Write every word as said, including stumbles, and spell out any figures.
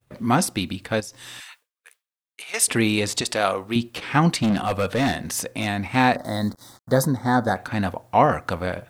It must be, because history is just a recounting of events and ha- and doesn't have that kind of arc of a